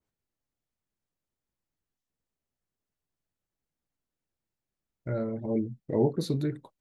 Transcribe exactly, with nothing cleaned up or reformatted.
أه هقول لك أبو بكر الصديق.